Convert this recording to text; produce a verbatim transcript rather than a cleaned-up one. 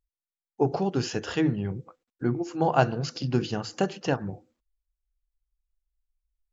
Au cours de cette réunion, le mouvement annonce qu'il devient statutairement.